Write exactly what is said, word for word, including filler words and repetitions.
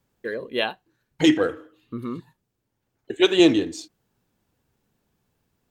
material. Yeah. Paper. Mm-hmm. If you're the Indians,